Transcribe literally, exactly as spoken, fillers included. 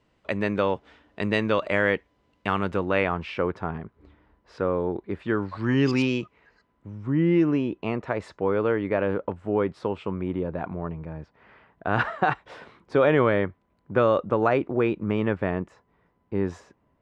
and then they'll and then they'll air it on a delay on Showtime. So if you're really, really anti-spoiler, you gotta avoid social media that morning, guys. Uh, so anyway, the the lightweight main event is